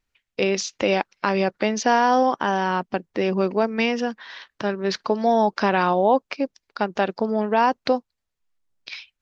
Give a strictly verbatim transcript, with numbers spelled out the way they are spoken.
Este, había pensado, aparte de juego de mesa, tal vez como karaoke, cantar como un rato